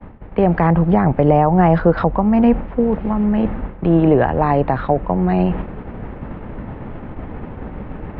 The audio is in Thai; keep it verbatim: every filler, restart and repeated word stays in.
เตรียมการทุกอย่างไปแล้วไงคือเขาก็ไม่ได้พูดว่าไม่ดีหรืออะไรแต่เขาก็ไม่